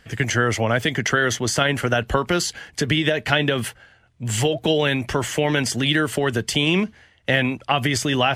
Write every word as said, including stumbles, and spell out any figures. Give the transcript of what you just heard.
The Contreras one. I think Contreras was signed for that purpose, to be that kind of vocal and performance leader for the team. And obviously last